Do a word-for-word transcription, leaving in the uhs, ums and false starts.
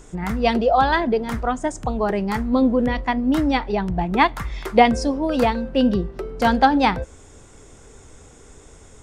yang diolah dengan proses penggorengan menggunakan minyak yang banyak dan suhu yang tinggi. Contohnya,